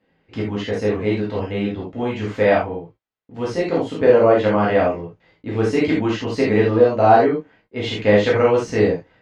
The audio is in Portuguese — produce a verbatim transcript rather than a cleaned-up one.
que busca ser o rei do torneio do Punho de Ferro. Você que é um super-herói de amarelo, e você que busca um segredo lendário, este cast é pra você.